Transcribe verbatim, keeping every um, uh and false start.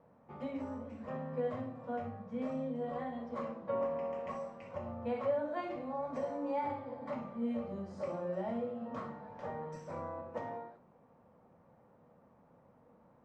Que le prodige la nature. Quel rayon de miel et de soleil.